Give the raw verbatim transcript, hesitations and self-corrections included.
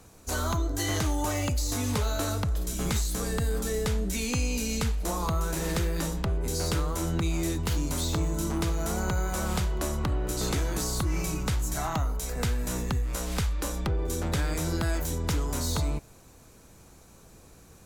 Something wakes you up, you swim in deep water. Insomnia keeps you up, but you're a sweet talker. Now your life it don't seem